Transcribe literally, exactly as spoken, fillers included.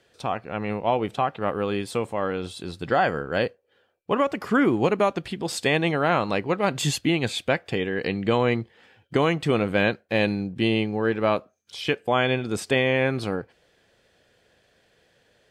talk. I mean, all we've talked about really so far is is the driver, right? What about the crew? What about the people standing around? Like, what about just being a spectator and going going to an event and being worried about shit flying into the stands or